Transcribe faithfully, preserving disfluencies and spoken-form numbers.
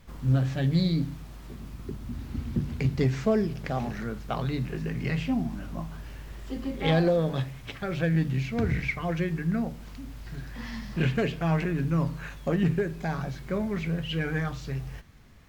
Ma famille était folle quand je parlais de l'aviation. Et alors, quand j'avais des choses, je changeais de nom. Je changeais de nom. Au lieu de Tarascon, je, je versais